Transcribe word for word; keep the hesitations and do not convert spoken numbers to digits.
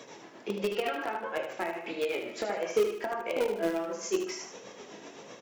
they cannot come at five P_M so I said come at around six